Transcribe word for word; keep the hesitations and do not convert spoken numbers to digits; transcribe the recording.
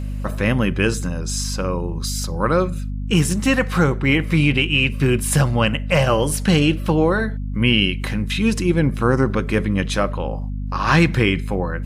a family business, so sort of. Isn't it appropriate for you to eat food someone else paid for? Me, confused even further but giving a chuckle. I paid for it.